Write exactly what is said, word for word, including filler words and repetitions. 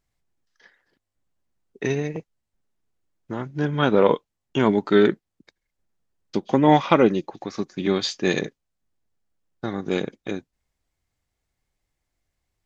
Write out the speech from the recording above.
えー、何年前だろう。今僕、とこの春にここ卒業して、なので、え、